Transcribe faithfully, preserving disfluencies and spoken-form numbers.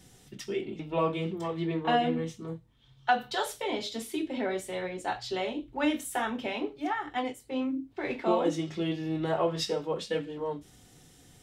between vlogging? What have you been vlogging um, recently? I've just finished a superhero series, actually, with Sam King. Yeah, and it's been pretty cool. What is included in that? Obviously, I've watched every one.